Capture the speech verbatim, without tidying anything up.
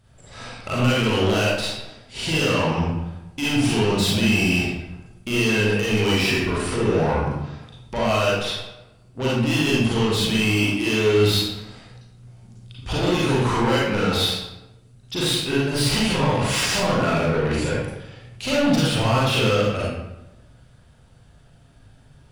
I'm not going to let him influence me in any way, shape, or form. But what did influence me is political correctness. Just it's taking all the fun out of everything. Can't just watch a, a